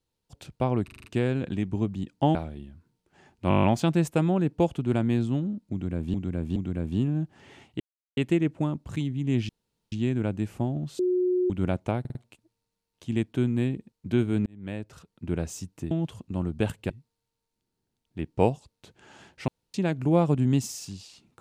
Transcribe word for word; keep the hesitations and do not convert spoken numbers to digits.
par lequel les brebis entraillent. Dans l'Ancien Testament, les portes de la maison ou de la ville, ou de la ville, ou de la ville étaient les points privilégiés de la défense ou de l'attaque qui les tenaient devenaient maîtres de la cité. Entre dans le bercail. Les portes chantent aussi la gloire du Messie,